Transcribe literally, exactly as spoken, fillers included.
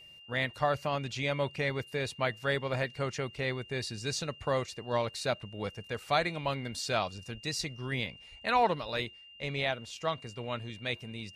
Rand Carthon, the G M, okay with this? Mike Vrabel, the head coach, okay with this? Is this an approach that we're all acceptable with? If they're fighting among themselves, if they're disagreeing, and ultimately Amy Adams Strunk is the one who's making these